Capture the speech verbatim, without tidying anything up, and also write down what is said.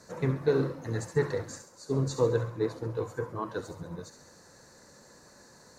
Chemical anesthetics soon saw the replacement of hypnotism in this case.